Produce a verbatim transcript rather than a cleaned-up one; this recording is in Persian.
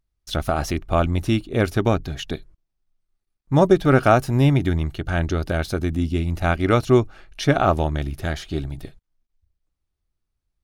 مصرف اسید پالمیتیک ارتباط داشته. ما به طور قطع نمیدونیم که پنجاه درصد دیگه این تغییرات رو چه عواملی تشکیل میده.